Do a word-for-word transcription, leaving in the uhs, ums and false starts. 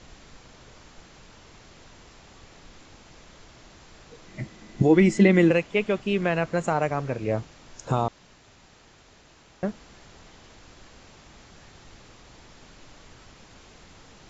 वो भी इसलिए मिल रखी है क्योंकि मैंने अपना सारा काम कर लिया। हाँ